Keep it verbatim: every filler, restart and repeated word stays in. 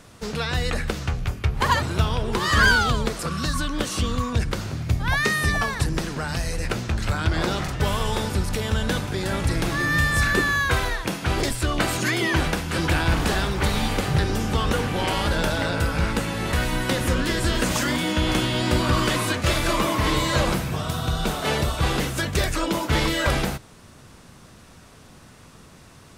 Glide. Long train, it's a lizard machine. It's the ultimate ride. Climbing up walls and scaling up buildings. It's so extreme. Can dive down deep and move underwater. It's a lizard's dream. It's a Gecko-mobile. It's a Gecko-mobile.